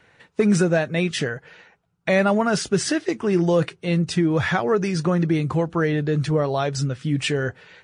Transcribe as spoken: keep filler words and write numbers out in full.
things of that nature. And I want to specifically look into how are these going to be incorporated into our lives in the future